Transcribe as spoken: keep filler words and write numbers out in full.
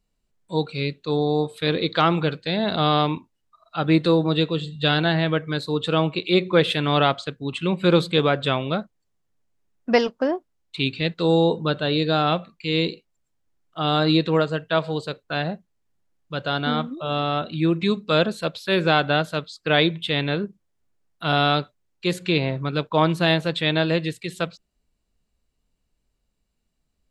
Okay, तो फिर एक काम करते हैं। अम, अभी तो मुझे कुछ जाना है, बट मैं सोच रहा हूँ कि एक क्वेश्चन और आपसे पूछ लूँ, फिर उसके बाद जाऊँगा। बिल्कुल। ठीक है, तो बताइएगा आप कि अ, ये थोड़ा सा टफ हो सकता है बताना। हम्म। आप यूट्यूब पर सबसे ज़्यादा सब्सक्राइब चैनल किसके हैं? मतलब कौन सा ऐसा चैनल है जिसकी सब